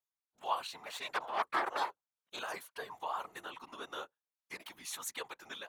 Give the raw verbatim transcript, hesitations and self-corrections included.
Washing മെഷീന്റെ മോട്ടോറിന് life time warranty നൽകുന്നുവെന്ന് എനിക്ക് വിശ്വസിക്കാൻ പറ്റുന്നില്ല.